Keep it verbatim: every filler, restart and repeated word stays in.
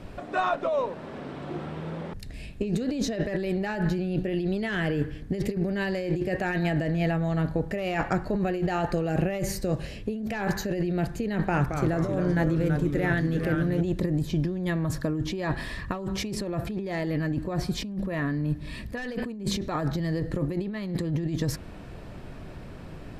Il giudice per le indagini preliminari del Tribunale di Catania, Daniela Monaco Crea, ha convalidato l'arresto in carcere di Martina Patti, la donna di ventitré anni che lunedì tredici giugno a Mascalucia ha ucciso la figlia Elena di quasi cinque anni. Tra le quindici pagine del provvedimento il giudice ha